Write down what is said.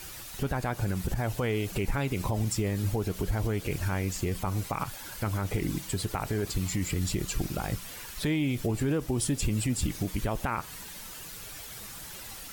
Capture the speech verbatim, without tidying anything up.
就大家可能不太会给他一点空间，或者不太会给他一些方法让他可以就是把这个情绪宣泄出来。所以我觉得不是情绪起伏比较大，